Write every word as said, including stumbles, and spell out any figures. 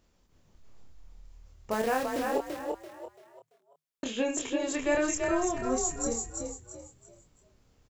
Парад женской Нижегородской области.